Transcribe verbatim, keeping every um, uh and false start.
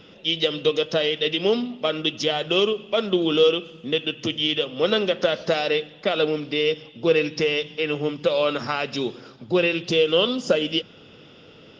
ƴiƴam dogata e ɗaɗi mum ɓandu jaaɗoru ɓandu wuloru neɗɗo toƴiɗo mo nangata taare kala mum de gorelte ene humta on haaju gorelte noon sa yiɗi